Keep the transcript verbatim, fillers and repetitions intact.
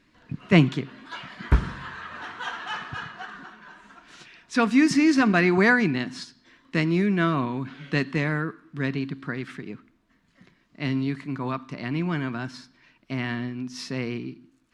Thank you. So if you see somebody wearing this, then you know that they're ready to pray for you. And you can go up to any one of us and say,